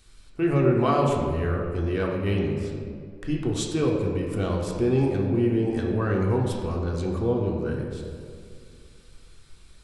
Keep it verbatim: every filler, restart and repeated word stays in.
three hundred miles from here, in the Alleghenies, people still can be found spinning and weaving and wearing homespun as in colonial days.